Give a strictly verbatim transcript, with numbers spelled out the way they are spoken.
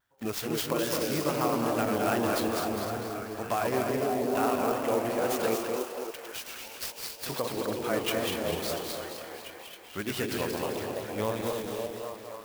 Das Fußball-Liebe haben mit lange Leine zu tun. Wobei wir da, glaube ich, als der Zuckerbrot und Peitsche aus. Würde ich jetzt auch machen. Ja, ja.